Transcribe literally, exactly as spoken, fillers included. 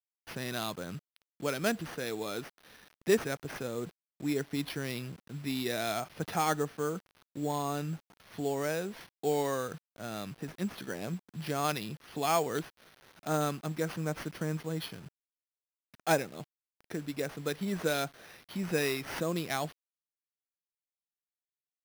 Saint Alban. What I meant to say was, this episode, we are featuring the uh, photographer, Juan Flores, or um, his Instagram, Johnny Flowers. Um, I'm guessing that's the translation. I don't know. Could be guessing, but he's a, he's a Sony Alpha